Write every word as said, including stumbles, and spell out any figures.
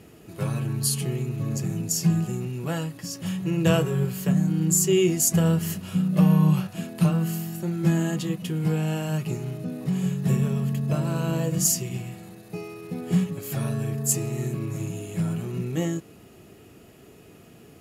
Bottom strings and sealing wax and other fancy stuff. Oh, Puff the magic dragon lived by the sea. If I looked in the autumn mist